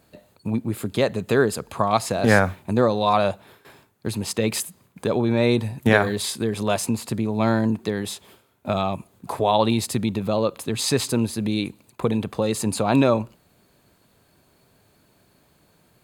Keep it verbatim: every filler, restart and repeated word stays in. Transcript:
we, we forget that there is a process. Yeah. And there are a lot of, there's mistakes that will be made. Yeah. There's, there's lessons to be learned. There's uh, qualities to be developed. There's systems to be put into place. And so I know